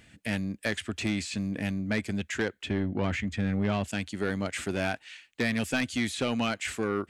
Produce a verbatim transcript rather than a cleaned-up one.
and expertise and, and making the trip to Washington, and we all thank you very much for that. Daniel, thank you so much for